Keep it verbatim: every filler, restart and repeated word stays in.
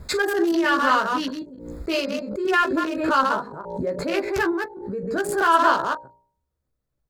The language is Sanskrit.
विश्वसनीयाः हि ते वित्तीयाभिलेखाः यथेष्टं विध्वस्ताः